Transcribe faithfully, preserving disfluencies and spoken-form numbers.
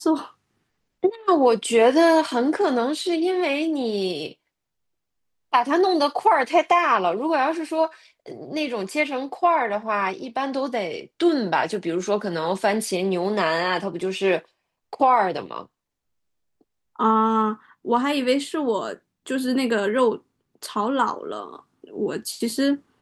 做。那我觉得很可能是因为你把它弄得块儿太大了。如果要是说呃那种切成块儿的话，一般都得炖吧。就比如说，可能番茄牛腩啊，它不就是块儿的吗？啊，我还以为是我就是那个肉炒老了。我其实